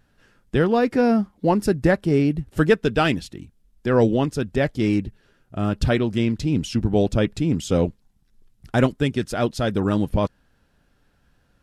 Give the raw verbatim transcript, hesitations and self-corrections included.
They're like a once-a-decade, forget the dynasty, they're a once-a-decade uh, title game team, Super Bowl-type team. So I don't think it's outside the realm of possibility.